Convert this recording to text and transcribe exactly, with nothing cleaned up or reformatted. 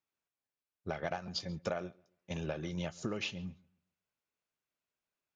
La Gran Central en la línea Flushing.